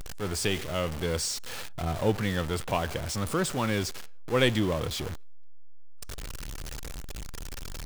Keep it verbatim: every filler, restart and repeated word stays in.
for the sake of this uh, opening of this podcast. And the first one is what I do well this year.